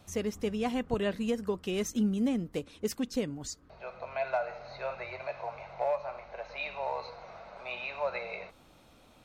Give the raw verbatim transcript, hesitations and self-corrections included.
hacer este viaje por el riesgo que es inminente. Escuchemos. Yo tomé la decisión de irme con mi esposa, mis tres hijos, mi hijo de